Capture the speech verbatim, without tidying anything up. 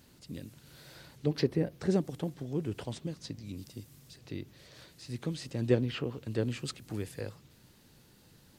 Donc c'était très important pour eux de transmettre cette dignité. C'était, c'était comme si c'était un dernier chose, un dernier chose qu'ils pouvaient faire.